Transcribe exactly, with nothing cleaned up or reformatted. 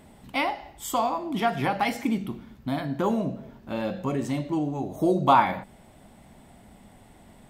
É só, já já está escrito, né? Então, é, por exemplo, roubar.